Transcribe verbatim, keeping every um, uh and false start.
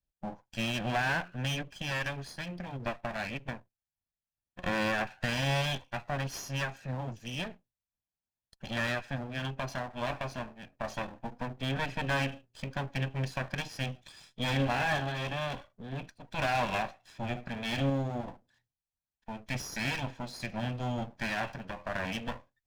Porque lá meio que era o centro da Paraíba, é, até aparecia a ferrovia, e aí a ferrovia não passava por lá, passava, passava por Campina, e foi daí que Campina começou a crescer. E aí lá ela era muito cultural, lá foi o primeiro, foi o terceiro, foi o segundo teatro da Paraíba,